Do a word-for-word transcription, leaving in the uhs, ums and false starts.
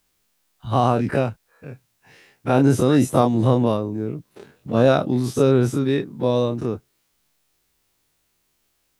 Harika. Ben de sana İstanbul'dan bağlanıyorum. Bayağı uluslararası bir bağlantı.